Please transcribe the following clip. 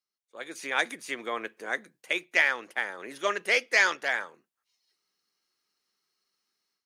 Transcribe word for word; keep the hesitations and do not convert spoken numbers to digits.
So I could see, I could see him going to I could take downtown. He's going to take downtown.